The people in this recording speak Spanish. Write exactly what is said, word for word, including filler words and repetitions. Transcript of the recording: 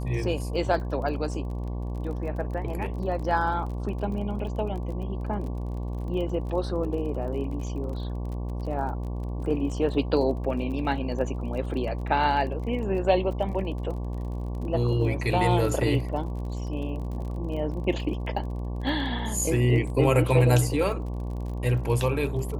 Sí, sí, exacto, algo así. Yo fui a Cartagena okay. y allá fui también a un restaurante mexicano y ese pozole era delicioso, o sea, delicioso, y todo ponen imágenes así como de Frida Kahlo, sí, eso es algo tan bonito y la Uy, comida es tan lindo, rica, sí. sí, la comida es muy rica. Sí, es, es, como es recomendación, diferente. El pozole justo